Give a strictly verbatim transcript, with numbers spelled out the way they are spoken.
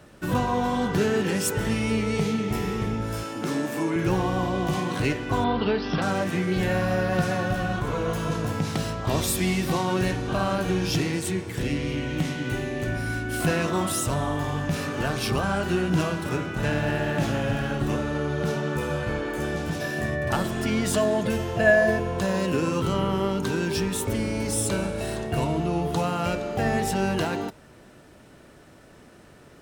Vent de l'esprit, nous voulons répandre sa lumière en suivant les pas de Jésus-Christ, faire ensemble la joie de notre Père. Artisans de paix, pèlerins de justice, quand nos voix apaisent la